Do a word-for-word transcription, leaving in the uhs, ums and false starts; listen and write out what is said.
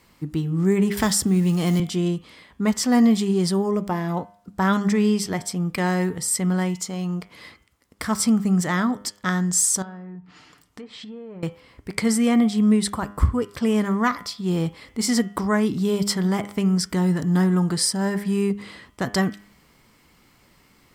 It'd be really fast-moving energy. Metal energy is all about boundaries, letting go, assimilating, cutting things out. And so this year, because the energy moves quite quickly in a rat year, this is a great year to let things go that no longer serve you, that don't